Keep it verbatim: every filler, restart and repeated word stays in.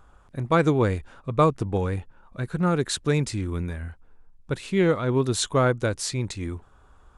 And by the way, about the boy, I could not explain to you in there, but here I will describe that scene to you.